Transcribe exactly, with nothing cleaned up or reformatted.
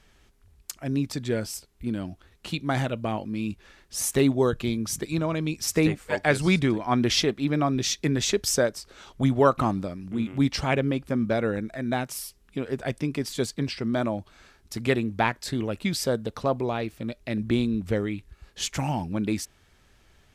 I need to just, you know, keep my head about me, stay working, stay, you know what I mean? Stay, stay as we do on the ship, even on the sh- in the ship sets, we work on them. Mm-hmm. We we try to make them better. And, and that's, you know, it, I think it's just instrumental to getting back to, like you said, the club life and, and being very strong when they